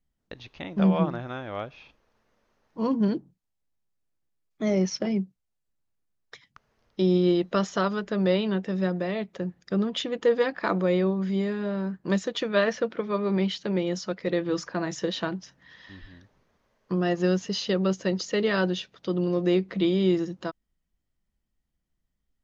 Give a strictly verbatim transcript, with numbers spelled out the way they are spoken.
É de quem? Da Uhum. Warner, né? Eu acho. Uhum. É isso aí. E passava também na T V aberta. Eu não tive T V a cabo, aí eu via. Mas se eu tivesse, eu provavelmente também ia só querer ver os canais fechados. Uhum. Mas eu assistia bastante seriado, tipo, Todo Mundo Odeia o Chris e tal.